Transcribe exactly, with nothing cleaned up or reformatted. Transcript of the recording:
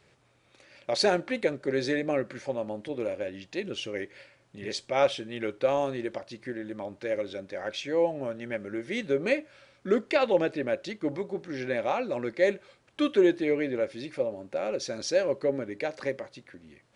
Alors ça implique hein, que les éléments les plus fondamentaux de la réalité ne seraient ni l'espace, ni le temps, ni les particules élémentaires et les interactions, ni même le vide, mais le cadre mathématique beaucoup plus général dans lequel toutes les théories de la physique fondamentale s'insèrent comme des cas très particuliers.